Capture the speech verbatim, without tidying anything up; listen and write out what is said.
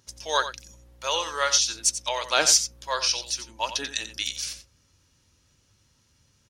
pork, Belarusians are less partial to mutton and beef.